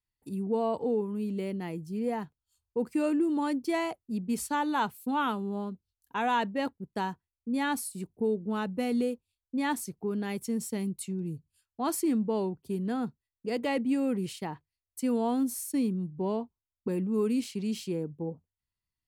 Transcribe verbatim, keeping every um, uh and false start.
ìwọ̀-oòrùn ilẹ̀ Nàìjíríà. Òkè Olúmọ jẹ́ ìbísálà fún àwọn ará Abẹ́òkúta ní àsìkò ogun abẹ́lé ní àsìkò nineteenth century. Wọ́n sì ń bọ òkè náà gẹ́gẹ́ bí òrìṣà tí wọ́n sì ń bọ pẹ̀lú oríṣiríṣi ẹbọ.